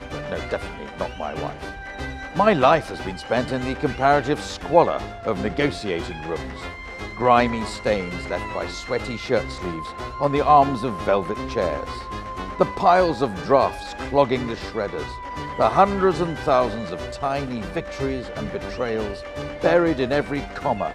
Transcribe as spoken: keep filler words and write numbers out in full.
but no, definitely not my wife. My life has been spent in the comparative squalor of negotiating rooms, grimy stains left by sweaty shirt sleeves on the arms of velvet chairs, the piles of drafts clogging the shredders, the hundreds and thousands of tiny victories and betrayals buried in every comma